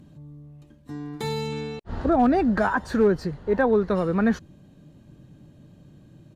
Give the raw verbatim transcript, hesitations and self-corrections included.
তবে অনেক গাছ রয়েছে এটা বলতে হবে, মানে